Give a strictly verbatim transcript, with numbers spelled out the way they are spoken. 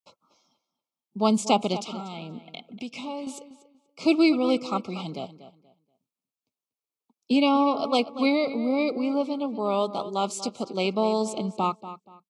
one step at a time, because could we really comprehend it? You know, like we're, we're, we live in a world that loves to put labels and box,